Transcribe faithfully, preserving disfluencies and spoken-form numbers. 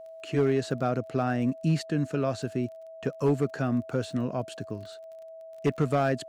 curious about applying Eastern philosophy to overcome personal obstacles. It provides